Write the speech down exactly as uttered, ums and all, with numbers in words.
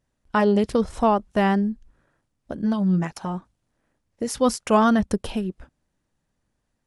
I little thought then, but no matter. This was drawn at the cape.